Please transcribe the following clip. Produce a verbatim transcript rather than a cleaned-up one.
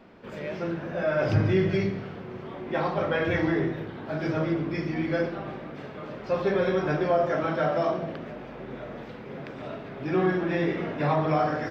संजीव जी यहाँ पर बैठे हुए अन्य सभी बुद्धिजीवीगण, सबसे पहले मैं धन्यवाद करना चाहता हूँ जिन्होंने मुझे यहाँ बुला करके